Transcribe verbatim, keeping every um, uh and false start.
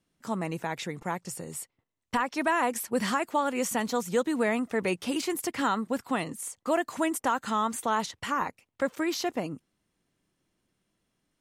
manufacturing practices. Pack your bags with high-quality essentials you'll be wearing for vacations to come with Quince. Go to quince.com slash pack for free shipping.